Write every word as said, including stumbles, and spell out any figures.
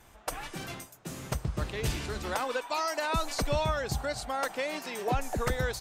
Marchese turns around with it, far down, scores! Chris Marchese, one career